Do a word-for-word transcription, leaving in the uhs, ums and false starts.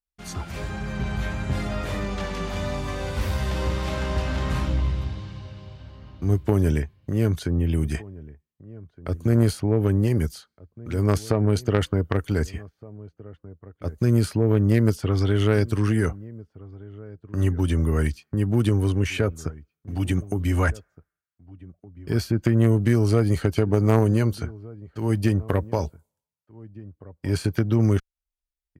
Мы поняли, немцы не люди. Отныне слово «немец» для нас самое страшное проклятие. Отныне слово «немец» разряжает ружье. Не будем говорить, не будем возмущаться, будем убивать. Если ты не убил за день хотя бы одного немца, твой день пропал. Если ты думаешь,